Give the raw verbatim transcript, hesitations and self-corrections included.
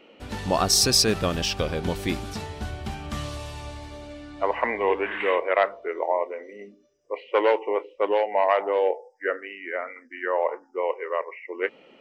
مؤسس دانشگاه مفید. الحمد لله رب العالمین والصلاة والسلام علی جمیع انبیاء الله و رسله.